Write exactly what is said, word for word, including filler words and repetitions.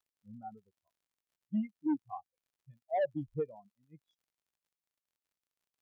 no matter the color. These three topics can all be hit on in extreme